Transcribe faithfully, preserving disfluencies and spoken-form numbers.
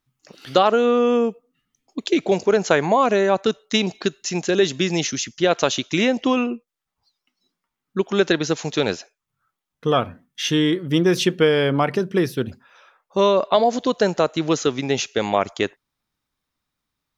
Dar, ok, concurența e mare, atât timp cât îți înțelegi business-ul și piața și clientul, lucrurile trebuie să funcționeze. Clar. Și vindeți și pe marketplace-uri? Uh, am avut o tentativă să vindem și pe market.